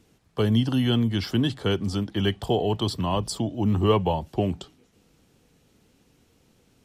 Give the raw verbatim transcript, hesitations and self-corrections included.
Bei niedrigen Geschwindigkeiten sind Elektroautos nahezu unhörbar. Punkt.